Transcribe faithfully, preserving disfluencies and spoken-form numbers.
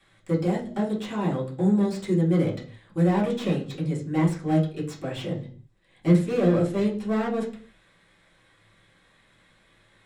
The death of a child almost to the minute, without a change in his mask-like expression, and feel a faint throb of